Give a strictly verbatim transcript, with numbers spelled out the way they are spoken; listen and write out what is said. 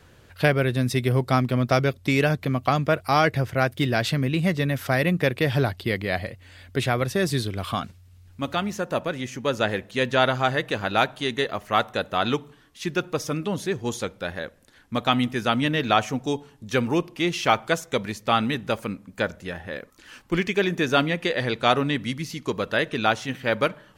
Khyber agency के हुक्काम के मुताबिक तीरह के मकाम पर आठ अफराद की लाशें मिली हैं जिन्हें फायरिंग करके हलाक किया गया है। पेशावर से अजीजुल्लाह खान। मकामी सतह पर यह शुबा जाहिर किया जा रहा है कि हलाक किए गए अफराद का ताल्लुक शिद्दत पसंदों से हो सकता है। मकामी इंतजामिया ने लाशों को जमरूद के शाकस कब्रिस्तान में दफन कर दिया है। पॉलिटिकल इंतजामिया के अहलकारों ने बीबीसी को बताया कि लाशें खैबर